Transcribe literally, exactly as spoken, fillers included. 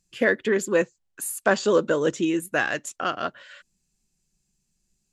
characters with special abilities that uh